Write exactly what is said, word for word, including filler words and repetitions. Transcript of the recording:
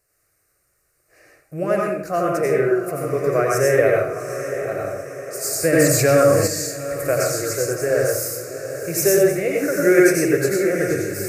One commentator from the book of Isaiah, uh, Spence Jones, professor, said this. He said, the incongruity of the two images